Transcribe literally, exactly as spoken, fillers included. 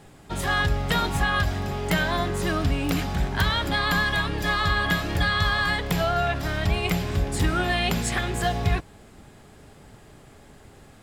Talk, don't talk down to me. I'm not, I'm not, I'm not your honey. Too late, time's up. Your